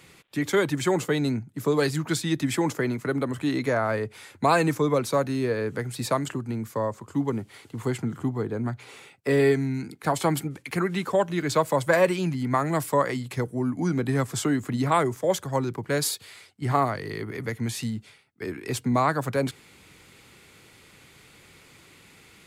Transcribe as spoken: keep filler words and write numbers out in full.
direktør i Divisionsforeningen i fodbold. Jeg skal sige, at Divisionsforeningen, for dem, der måske ikke er øh, meget inde i fodbold, så er det, øh, hvad kan man sige, sammenslutningen for, for klubberne, de professionelle klubber i Danmark. Øh, Claus Thomsen, kan du lige kort lige ridse op for os, hvad er det egentlig, I mangler for, at I kan rulle ud med det her forsøg? Fordi I har jo forskerholdet på plads, I har, øh, hvad kan man sige, Esben Marker fra Dansk